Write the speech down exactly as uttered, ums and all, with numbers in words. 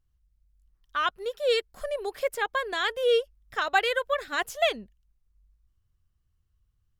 আপনি কি এক্ষুণি মুখে চাপা না দিয়েই খাবারের ওপর হাঁচলেন?